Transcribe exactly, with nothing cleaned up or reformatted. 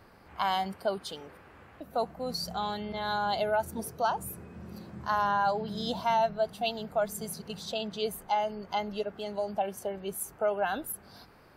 and coaching. We focus on uh, Erasmus Plus. Uh, we have uh, training courses with exchanges and, and European voluntary service programs.